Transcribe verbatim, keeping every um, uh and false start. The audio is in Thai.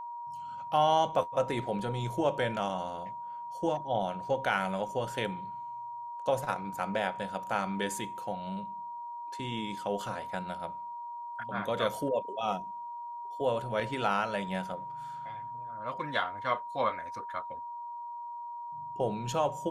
อ๋อปกติผมจะมีคั่วเป็นเอ่อคั่วอ่อนคั่วกลางแล้วก็คั่วเค็มก็สามสามแบบเลยครับตามเบสิกของที่เขาขายกันนะครับผมก็จะอ่าแล้วคั่วแบบว่าคั่วไว้ที่ร้านอะไรเงี้ยครับอ่าแล้วคุณอย่างชอบขั้วแบบไหนสุดครับผมผมชอบ